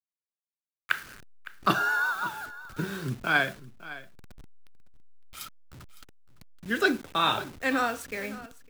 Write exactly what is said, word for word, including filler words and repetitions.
Alright, alright. You're like pop. I know, it's scary.